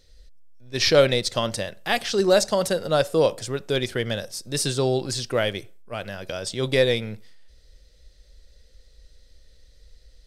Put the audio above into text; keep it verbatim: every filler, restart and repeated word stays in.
the show needs content. Actually, less content than I thought, because we're at thirty-three minutes. This is all, this is gravy right now, guys. You're getting